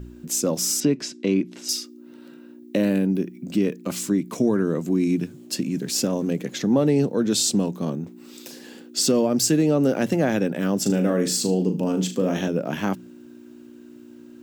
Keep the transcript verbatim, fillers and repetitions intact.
sell six eighths and get a free quarter of weed to either sell and make extra money or just smoke on. So I'm sitting on the, I think I had an ounce and I'd already sold a bunch, but I had a half.